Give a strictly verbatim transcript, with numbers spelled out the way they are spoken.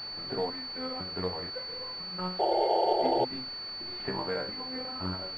Android, Android, sistema operativo.